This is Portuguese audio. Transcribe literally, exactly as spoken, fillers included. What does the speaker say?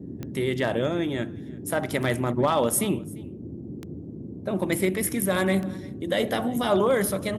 teia de aranha, sabe, que é mais manual assim. Então comecei a pesquisar, né? E daí tava um valor, só que